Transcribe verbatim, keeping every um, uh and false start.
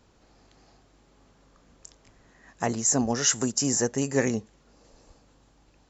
алиса можешь выйти из этой игры